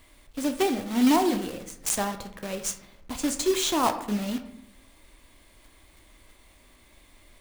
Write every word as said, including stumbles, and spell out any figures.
He's a villain, I know he is, asserted Grace, but he's too sharp for me.